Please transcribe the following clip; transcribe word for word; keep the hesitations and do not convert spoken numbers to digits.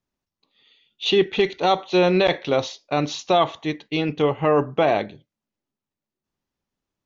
She picked up the necklace and stuffed it into her bag.